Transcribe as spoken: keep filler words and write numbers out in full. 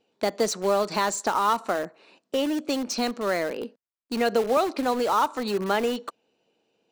that this world has to offer. Anything temporary. You know, the world can only offer you money,